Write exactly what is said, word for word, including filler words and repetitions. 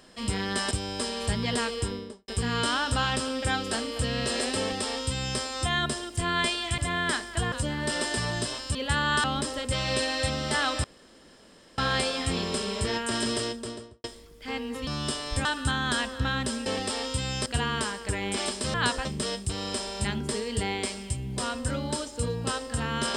สัญลักษณ์สถาบันเราสรรเสริญนำชัยให้หน้ากล้าเชิญกีฬาพร้อมจะเดินก้าวไปให้รังแทนสิพระมาดมันกล้าแกร่งกล้าพัฒนาหนังสือแหล่งความรู้สู่ความคลา